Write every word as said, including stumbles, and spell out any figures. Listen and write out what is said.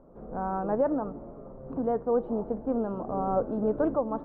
наверное, является очень эффективным и не только в масштабе